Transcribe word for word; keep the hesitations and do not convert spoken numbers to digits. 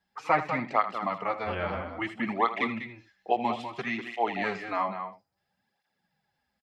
exciting times, my brother. Yeah. Uh, we've been working almost three, four years now.